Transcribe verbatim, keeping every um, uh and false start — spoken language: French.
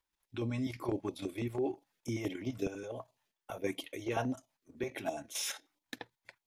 Domenico Pozzovivo y est le leader avec Jan Beklenz.